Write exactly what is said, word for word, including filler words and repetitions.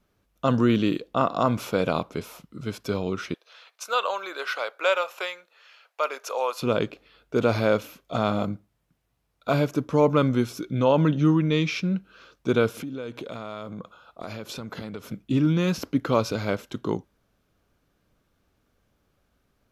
I'm really, I, I'm fed up with, with the whole shit. It's not only the shy bladder thing, but it's also like that I have, um, I have the problem with normal urination, that I feel like um, I have some kind of an illness because I have to go